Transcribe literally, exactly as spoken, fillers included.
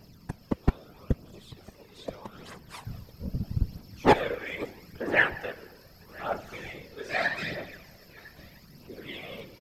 Presented, proudly presented.